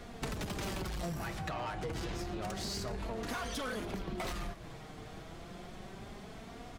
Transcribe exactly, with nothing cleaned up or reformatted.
Oh my god, this is, you are so cold. Capture it!